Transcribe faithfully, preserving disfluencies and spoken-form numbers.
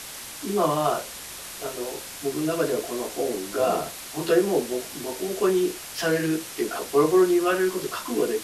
今はあの僕の中ではこの本が本当にもうボコボコにされるっていうかボロボロに言われること覚悟で